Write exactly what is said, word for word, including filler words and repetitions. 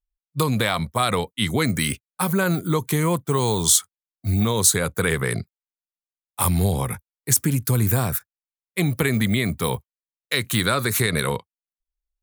donde Amparo y Wendy hablan lo que otros no se atreven. Amor, espiritualidad, emprendimiento, equidad de género,